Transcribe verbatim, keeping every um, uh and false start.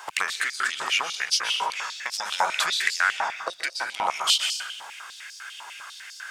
verpleegkundige gezondheidszorg van twintig jaar op de ambulance.